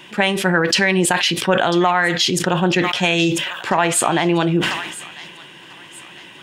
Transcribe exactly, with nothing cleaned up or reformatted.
praying for her return. He's actually put a large, he's put a one hundred K price on anyone who